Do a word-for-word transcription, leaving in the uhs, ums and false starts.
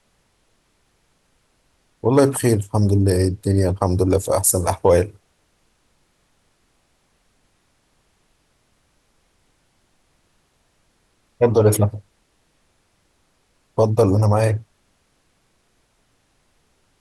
والله بخير الحمد لله، الدنيا الحمد لله في أحسن الأحوال. اتفضل يا فندم. اتفضل أنا معاك.